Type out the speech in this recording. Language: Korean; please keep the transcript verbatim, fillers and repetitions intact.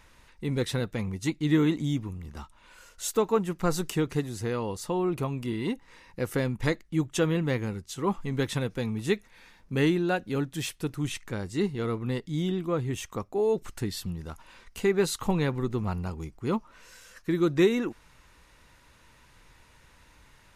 인백션의 백뮤직 일요일 이 부입니다. 수도권 주파수 기억해 주세요. 서울 경기 에프엠 백육 점 일 메가헤르츠로 인백션의 백뮤직 매일 낮 열두 시부터 두 시까지 여러분의 일과 휴식과 꼭 붙어 있습니다. 케이비에스 콩 앱으로도 만나고 있고요. 그리고 내일